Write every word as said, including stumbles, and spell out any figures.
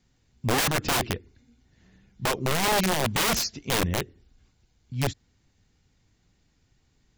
nor to take it. But when you invest in it, you